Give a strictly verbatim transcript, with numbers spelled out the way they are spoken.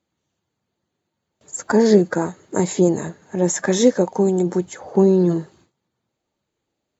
скажи ка афина расскажи какую нибудь хуйню